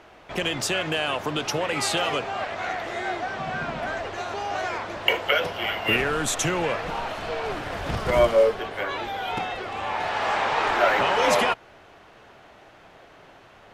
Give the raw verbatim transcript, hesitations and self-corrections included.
Second and ten now from the twenty-seven. Here's Tua. Oh, he's got